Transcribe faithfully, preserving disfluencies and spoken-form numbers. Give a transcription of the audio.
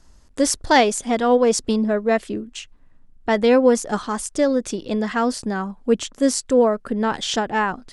This place had always been her refuge, but there was a hostility in the house now which this door could not shut out.